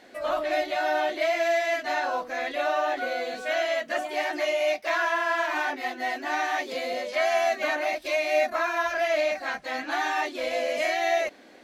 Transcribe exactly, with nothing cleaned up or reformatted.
Ох, льолі, да ох, льолі, же до стіни кам'яної, же верхи бари хати наї.